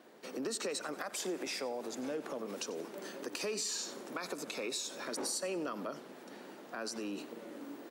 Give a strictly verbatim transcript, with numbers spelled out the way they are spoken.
In this case, I'm absolutely sure there's no problem at all. The case, the back of the case has the same number as the